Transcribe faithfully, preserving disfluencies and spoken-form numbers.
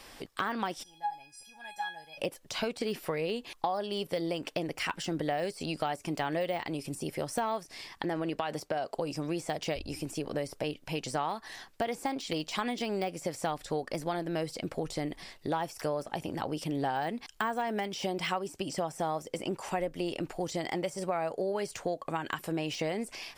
and my key learning. So if you want to download it, it's totally free. I'll leave the link in the caption below so you guys can download it and you can see for yourselves. And then when you buy this book, or you can research it, you can see what those pages are. But essentially, challenging negative self-talk is one of the most important life skills I think that we can learn. As I mentioned, how we speak to ourselves is incredibly important. And this is where I always talk around affirmations.